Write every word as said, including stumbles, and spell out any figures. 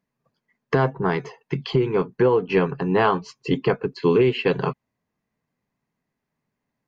That night, the King of Belgium announced the capitulation of